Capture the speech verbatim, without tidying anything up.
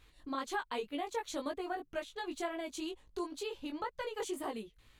माझ्या ऐकण्याच्या क्षमतेवर प्रश्न विचारण्याची तुमची हिंमत तरी कशी झाली?